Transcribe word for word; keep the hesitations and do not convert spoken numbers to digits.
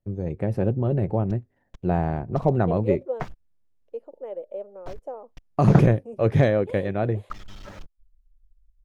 về cái sở thích mới này của anh ấy là nó không nằm ở Em biết việc. luôn. Cái khúc này để em nói cho. Ok, ok, ok, em nói đi.